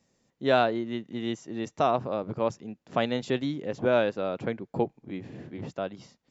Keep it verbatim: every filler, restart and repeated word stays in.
Yeah, it it it is it is tough uh because in financially as well as uh trying to cope with with studies